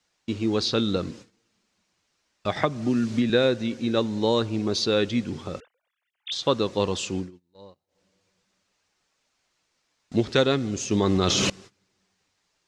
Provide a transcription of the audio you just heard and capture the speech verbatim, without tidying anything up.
وسلم أحب البلاد إلى الله مساجدها صدق Resulullah. Muhterem Müslümanlar,